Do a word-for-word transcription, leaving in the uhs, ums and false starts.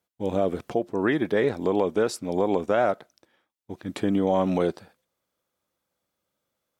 We'll have a potpourri today, a little of this and a little of that. We'll continue on with